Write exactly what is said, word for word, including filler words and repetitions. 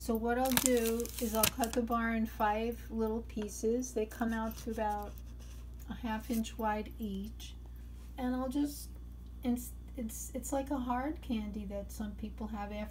So what I'll do is I'll cut the bar in five little pieces. They come out to about a half inch wide each. And I'll just, it's, it's, it's like a hard candy that some people have after